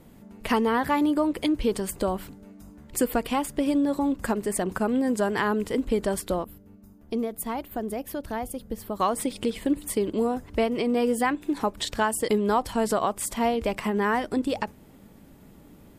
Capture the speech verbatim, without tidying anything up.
Kanalreinigung in Petersdorf. Zur Verkehrsbehinderung kommt es am kommenden Sonnabend in Petersdorf. In der Zeit von sechs Uhr dreißig bis voraussichtlich fünfzehn Uhr werden in der gesamten Hauptstraße im Nordhäuser Ortsteil der Kanal und die Ab